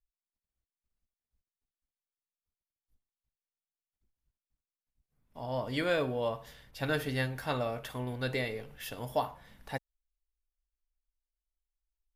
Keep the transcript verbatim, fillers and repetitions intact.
哦，因为我前段时间看了成龙的电影《神话》，